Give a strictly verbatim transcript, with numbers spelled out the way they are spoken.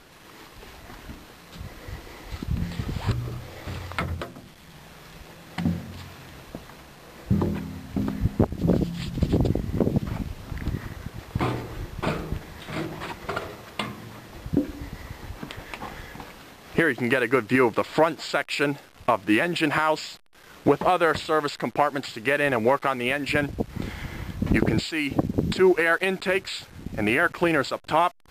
Here you can get a good view of the front section of the engine house with other service compartments to get in and work on the engine. You can see two air intakes and the air cleaners up top.